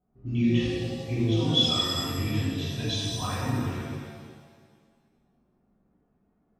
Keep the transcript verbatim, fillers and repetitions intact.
Newton. He was also known as Newton's first biographer.